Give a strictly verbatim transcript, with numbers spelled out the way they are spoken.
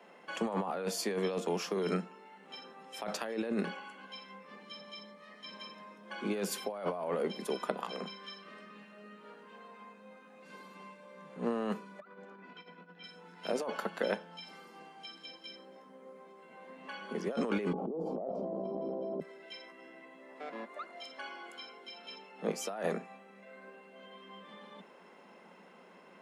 Tun wir mal alles hier wieder so schön verteilen, wie es vorher war oder irgendwie so, keine Ahnung. Hm. Das ist auch kacke. Sie hat nur Leben. Nicht sein.